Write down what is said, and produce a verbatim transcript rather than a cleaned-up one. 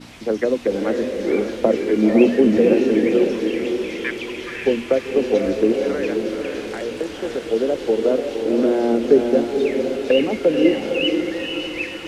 Salgado, que además es parte de mi grupo y de contacto con el Perú Herrera, a efectos de poder acordar una fecha. Además también